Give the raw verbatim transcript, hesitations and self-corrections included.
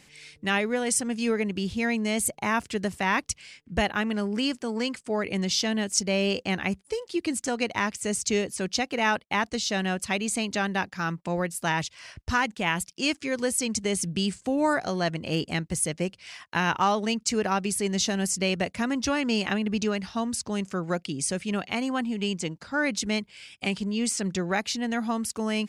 Now, I realize some of you are going to be hearing this after the fact, but I'm going to leave the link for it in the show notes today, and I think you can still get access to it. So check it out at the show notes, HeidiSt.John.com forward slash podcast. If you're listening to this before eleven a.m. Pacific, uh, I'll link to it obviously in the show notes today, but come and join me. I'm going to be doing homeschooling for rookies. So if you know anyone who needs encouragement and can use some direction in their homeschooling,